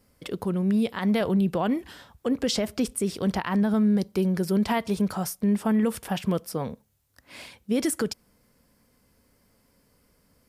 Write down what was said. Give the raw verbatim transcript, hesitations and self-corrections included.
Ökonomie an der Uni Bonn und beschäftigt sich unter anderem mit den gesundheitlichen Kosten von Luftverschmutzung. Wir diskutieren